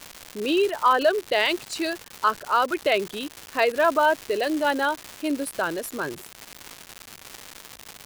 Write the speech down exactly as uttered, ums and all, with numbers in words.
میٖر عالم tank چھِ اکھ آبہٕ ٹینکی حیدرآباد، تلنگانہ، ہندوستانس منٛز۔